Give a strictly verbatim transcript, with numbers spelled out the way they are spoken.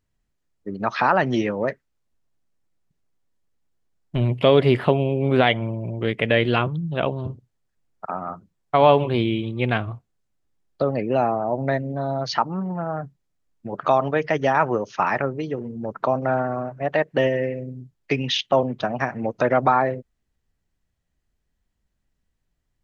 vì nó khá là nhiều ấy. Ừ, tôi thì không dành về cái đấy lắm. Thế ông, Ờ, theo ông thì như nào? tôi nghĩ là ông nên ờ, sắm ờ, một con với cái giá vừa phải thôi, ví dụ một con ờ, ét ét đê Kingston chẳng hạn, một terabyte.